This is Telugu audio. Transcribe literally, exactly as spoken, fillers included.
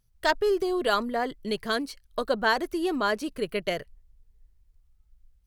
కపిల్ దేవ్ రామ్లాల్ నిఖాంజ్ ఒక భారతీయ మాజీ క్రికెటర్.